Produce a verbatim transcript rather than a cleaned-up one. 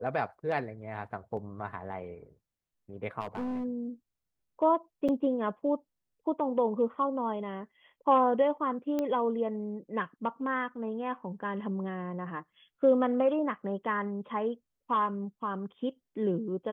แล้วแบบเพื่อนอะไรเงี้ยครับสังคมมหาลัยมีได้เข้าบ้าอืงไหมมก็จริงๆอ่ะพูดพูดตรงๆคือเข้าน้อยนะพอด้วยความที่เราเรียนหนักมากๆในแง่ของการทำงานนะคะคือมันไม่ได้หนักในการใช้ความความคิดหรือจะ